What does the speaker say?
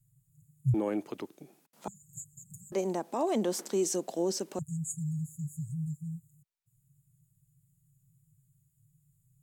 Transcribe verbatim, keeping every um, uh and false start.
neuen Produkten. In der Bauindustrie so große Potenziale?